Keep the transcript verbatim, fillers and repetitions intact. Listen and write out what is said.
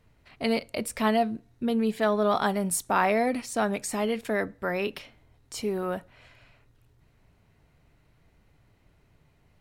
And it, it's kind of made me feel a little uninspired. So I'm excited for a break to